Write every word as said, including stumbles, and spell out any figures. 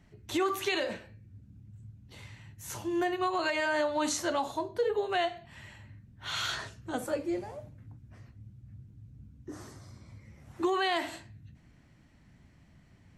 気をつける。そんなにママが嫌な思いしたのは本当にごめん。はぁ、情けない。ごめん。